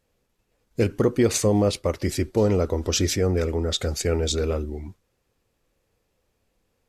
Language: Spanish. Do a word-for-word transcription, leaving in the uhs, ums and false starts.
El propio Thomas participó en la composición de algunas canciones del álbum.